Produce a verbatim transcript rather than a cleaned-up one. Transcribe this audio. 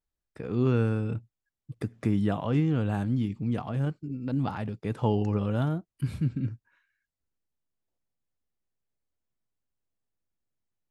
kiểu ờ, cực kỳ giỏi, rồi làm cái gì cũng giỏi hết, đánh bại được kẻ thù rồi đó.